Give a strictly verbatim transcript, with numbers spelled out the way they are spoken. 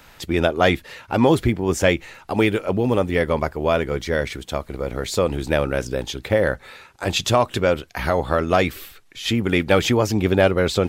to be in that life. And most people will say, and we had a woman on the air going back a while ago, Ger, she was talking about her son who's now in residential care, and she talked about how her life, she believed, now she wasn't giving out about her son,